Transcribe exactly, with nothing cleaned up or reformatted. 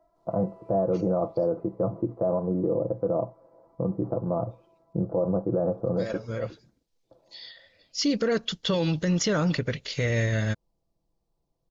Eh, spero di no, spero ci sia un sistema migliore, però non si sa mai. Informati bene su Vero, vero. Sì, però è tutto un pensiero anche perché